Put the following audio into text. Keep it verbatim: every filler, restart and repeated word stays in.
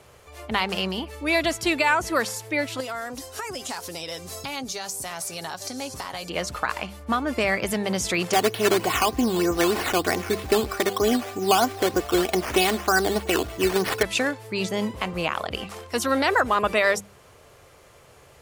And I'm Amy. We are just two gals who are spiritually armed, highly caffeinated, and just sassy enough to make bad ideas cry. Mama Bear is a ministry dedicated to helping you raise children who think critically, love biblically, and stand firm in the faith using scripture, reason, and reality. Because remember, Mama Bears,